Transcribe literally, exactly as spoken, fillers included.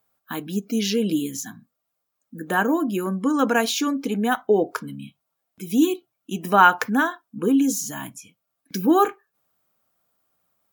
обитый железом. К дороге он был обращен тремя окнами. Дверь и два окна были сзади. Двор